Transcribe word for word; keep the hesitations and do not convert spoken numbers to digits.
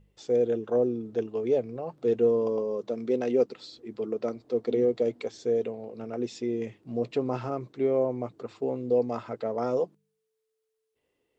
ser el rol del gobierno, pero también hay otros, y por lo tanto creo que hay que hacer un análisis mucho más amplio, más profundo, más acabado,